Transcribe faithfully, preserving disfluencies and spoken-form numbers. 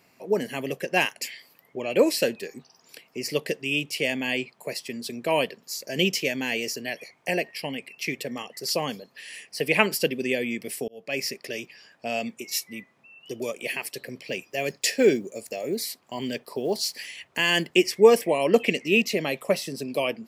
I wouldn't have a look at that. What I'd also do is look at the E T M A questions and guidance. An E T M A is an electronic tutor marked assignment. So if you haven't studied with the O U before, basically um, it's the, the work you have to complete. There are two of those on the course, and it's worthwhile looking at the E T M A questions and guidance